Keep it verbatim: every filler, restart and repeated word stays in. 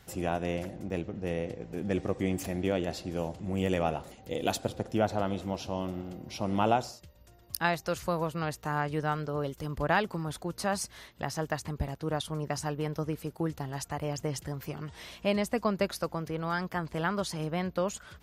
La intensidad de, de, de, del propio incendio haya sido muy elevada. Eh, las perspectivas ahora mismo son, son malas. A estos fuegos no está ayudando el temporal. Como escuchas, las altas temperaturas unidas al viento dificultan las tareas de extinción. En este contexto continúan cancelándose eventos